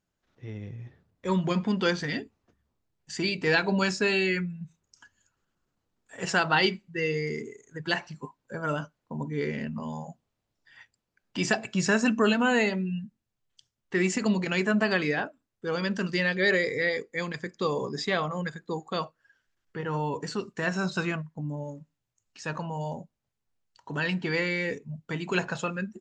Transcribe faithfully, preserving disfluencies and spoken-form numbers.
Eh, Es un buen punto ese, ¿eh? Sí, te da como ese, esa vibe de, de plástico, es verdad. Como que no. Quizá, quizás el problema de. mm, Te dice como que no hay tanta calidad, pero obviamente no tiene nada que ver, es, es- es un efecto deseado, ¿no? Un efecto buscado. Pero eso te da esa sensación, como. Quizá como, como alguien que ve películas casualmente